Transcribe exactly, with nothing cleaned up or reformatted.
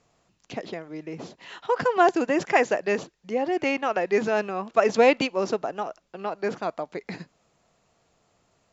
catch and release. How come ah today's card is like this? The other day not like this one know. But it's very deep also, but not not this kind of topic.